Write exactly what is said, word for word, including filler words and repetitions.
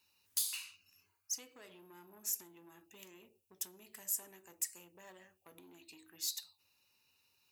Siku ya Jumamosi na Jumapili hutumika sana katika ibada kwa dini ya Kikristo.